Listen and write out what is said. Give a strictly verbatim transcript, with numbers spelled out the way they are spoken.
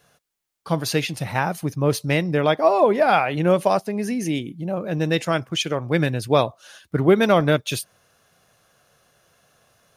conversation to have with most men. They're like, oh yeah, you know, fasting is easy, you know, and then they try and push it on women as well. But women are not just